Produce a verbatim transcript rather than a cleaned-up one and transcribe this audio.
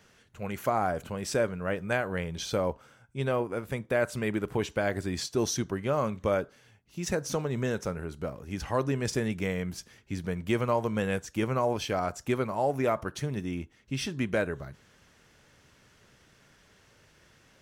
twenty-five, twenty-seven, right in that range. So, you know, I think that's maybe the pushback is that he's still super young, but he's had so many minutes under his belt. He's hardly missed any games. He's been given all the minutes, given all the shots, given all the opportunity. He should be better by now.